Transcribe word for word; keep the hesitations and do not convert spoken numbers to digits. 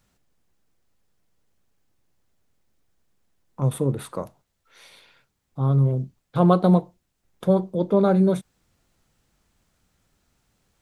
あ、そうですか。あの、たまたまとお隣の